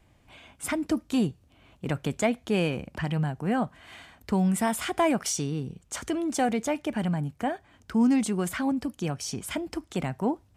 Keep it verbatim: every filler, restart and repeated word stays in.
산토끼 이렇게 짧게 발음하고요. 동사 사다 역시 첫 음절을 짧게 발음하니까 돈을 주고 사온 토끼 역시 산토끼라고